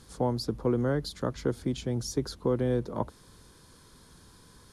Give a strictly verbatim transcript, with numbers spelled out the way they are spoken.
forms a polymeric structure featuring six coordinate octets.